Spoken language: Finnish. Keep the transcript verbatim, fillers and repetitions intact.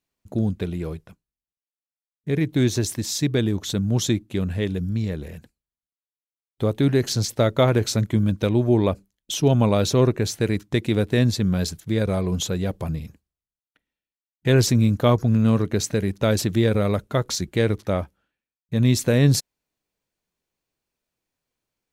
kuuntelijoita. Erityisesti Sibeliuksen musiikki on heille mieleen. tuhatyhdeksänsataakahdeksankymmentäluvulla suomalaisorkesterit tekivät ensimmäiset vierailunsa Japaniin. Helsingin kaupungin orkesteri taisi vierailla kaksi kertaa, ja niistä ensimmäisestä